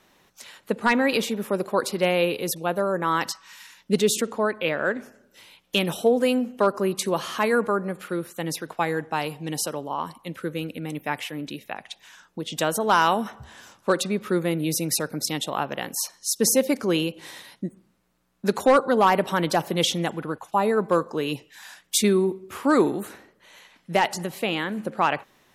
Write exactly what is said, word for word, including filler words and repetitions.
The primary issue before the court today is whether or not the district court erred in holding Berkeley to a higher burden of proof than is required by Minnesota law in proving a manufacturing defect, which does allow for it to be proven using circumstantial evidence. Specifically, the court relied upon a definition that would require Berkeley to prove that the fan, the product,